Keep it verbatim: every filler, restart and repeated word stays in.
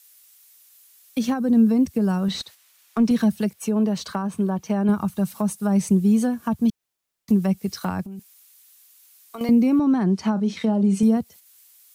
Ich habe dem Wind gelauscht und die Reflexion der Straßenlaterne auf der frostweißen Wiese hat mich weggetragen. Und in dem Moment habe ich realisiert,